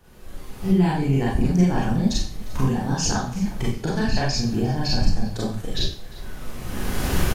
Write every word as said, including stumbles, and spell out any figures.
La delegación de varones fue la más amplia de todas las enviadas hasta entonces.